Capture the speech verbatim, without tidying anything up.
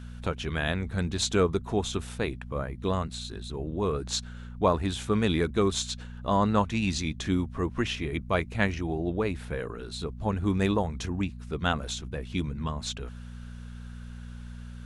Such a man can disturb the course of fate by glances or words, while his familiar ghosts are not easy to propitiate by casual wayfarers upon whom they long to wreak the malice of their human master.